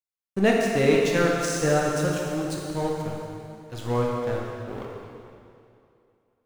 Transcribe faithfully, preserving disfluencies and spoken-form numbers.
The next day, Cherokee sailed in such winds of Malta as Roy found.